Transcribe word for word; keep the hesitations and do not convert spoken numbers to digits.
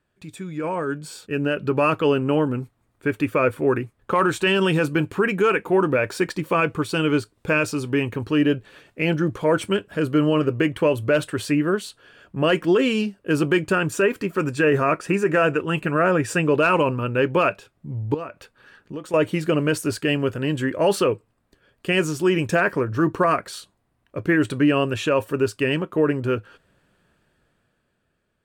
fifty-two yards in that debacle in Norman, fifty-five forty. Carter Stanley has been pretty good at quarterback. sixty-five percent of his passes are being completed. Andrew Parchment has been one of the Big twelve's best receivers. Mike Lee is a big-time safety for the Jayhawks. He's a guy that Lincoln Riley singled out on Monday, but, but, looks like he's going to miss this game with an injury. Also, Kansas leading tackler Drew Prox appears to be on the shelf for this game, according to